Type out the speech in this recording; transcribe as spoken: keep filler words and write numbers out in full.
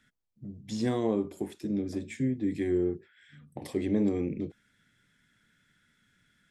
bien, heu, profiter de nos études et que, entre guillemets, nos nos